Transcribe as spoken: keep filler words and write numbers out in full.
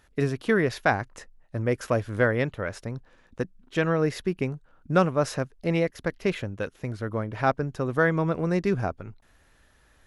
It is a curious fact, and makes life very interesting, that generally speaking, none of us have any expectation that things are going to happen till the very moment when they do happen.